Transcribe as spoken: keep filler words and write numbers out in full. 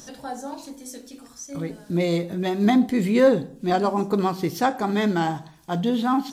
trois ans, c'était ce petit corset. Oui, euh... mais, mais même plus vieux. Mais alors on commençait ça quand même à, à deux ans.